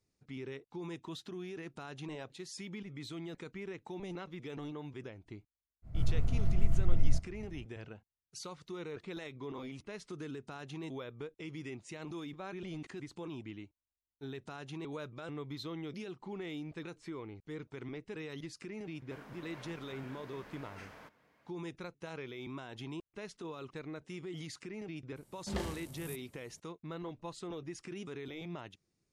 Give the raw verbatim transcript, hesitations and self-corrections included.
capire come costruire pagine accessibili, bisogna capire come navigano i non vedenti. I ciechi utilizzano gli screen reader, software che leggono il testo delle pagine web, evidenziando i vari link disponibili. Le pagine web hanno bisogno di alcune integrazioni per permettere agli screen reader di leggerle in modo ottimale. Come trattare le immagini, testo alternative. Gli screen reader possono leggere il testo, ma non possono descrivere le immagini.